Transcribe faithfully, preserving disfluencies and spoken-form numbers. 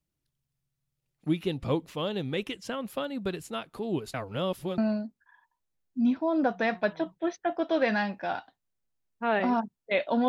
We can poke fun and make it sound funny, but it's not cool. It's not enough. うん、日本だとやっぱちょっとしたことでなんか、はい。あーって思